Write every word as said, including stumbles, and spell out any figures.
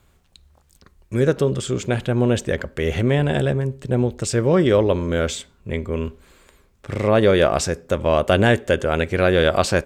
Myötätuntoisuus nähdään monesti aika pehmeänä elementtinä, mutta se voi olla myös niin kuin rajoja asettavaa, tai näyttäytyy ainakin rajoja asettavaa.